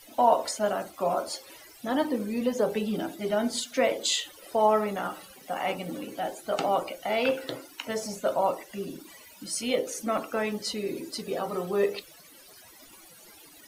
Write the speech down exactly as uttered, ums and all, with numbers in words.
arcs that I've got, none of the rulers are big enough. They don't stretch far enough diagonally. That's the arc A, this is the arc B. You see, it's not going to, to be able to work.